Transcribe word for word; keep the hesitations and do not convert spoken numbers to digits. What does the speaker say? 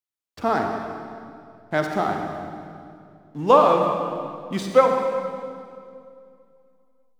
Time. Has time. Love, you spell